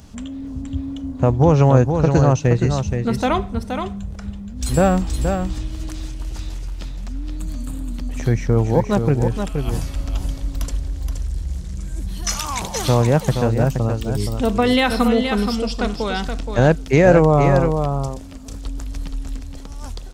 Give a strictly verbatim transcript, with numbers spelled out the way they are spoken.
Да боже мой, да, как ты знал, что я здесь? здесь? На втором? На втором? Да, да. Ты что, еще в окна прыгаешь? Сказал, я хотел, да, что нас есть. Да бляха, муха, ну что ж такое? Это первого.